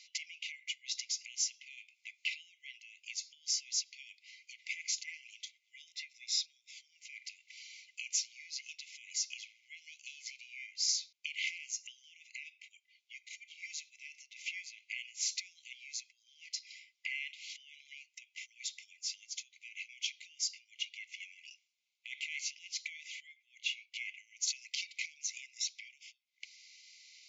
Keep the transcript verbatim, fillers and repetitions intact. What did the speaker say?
The dimming characteristics are superb. The colour render is also superb. It packs down into a relatively small form factor. Its user interface is really easy to use. It has a lot of output. You could use it without the diffuser and it's still a usable light. And finally, the price point. So let's talk about how much it costs and what you get for your money. Okay, so let's go through what you get. Alright, so the kit comes in this beautiful